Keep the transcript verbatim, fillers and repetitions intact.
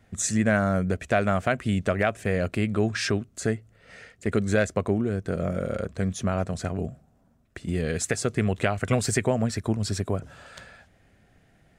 Tu lis dans l'hôpital d'enfants, puis il te regarde et fait « OK, go, shoot », tu sais. Tu écoutes, c'est pas cool, t'as, euh, t'as une tumeur à ton cerveau. Puis euh, c'était ça tes mots de cœur. Fait que là, on sait c'est quoi, au moins, c'est cool, on sait c'est quoi.